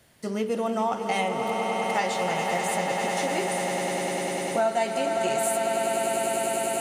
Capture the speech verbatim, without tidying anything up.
Delivered or not, and occasionally they send a picture with. Well, they did this